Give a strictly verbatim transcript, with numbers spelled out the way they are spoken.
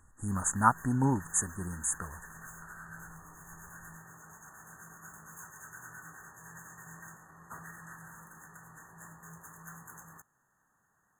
He must not be moved, said Gideon Spilett.